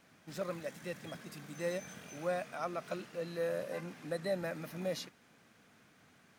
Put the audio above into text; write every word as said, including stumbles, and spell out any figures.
مجرد من الاعتداءات كما حكيت في البدايه، وعلى الاقل ما دام ما فماش